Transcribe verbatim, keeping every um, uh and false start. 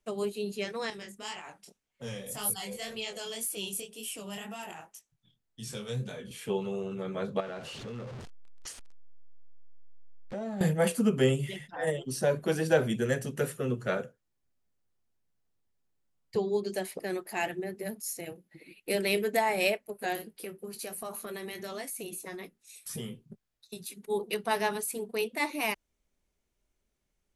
Então hoje em dia não é mais barato. É, Saudade da minha adolescência que show era barato. isso é verdade. Show não, não é mais barato, não. Ai, mas tudo bem. É, isso é coisas da vida, né? Tudo tá ficando caro. Tudo tá ficando caro, meu Deus do céu. Eu lembro da época que eu curtia Fofão na minha adolescência, né? Sim. Que, tipo, eu pagava cinquenta reais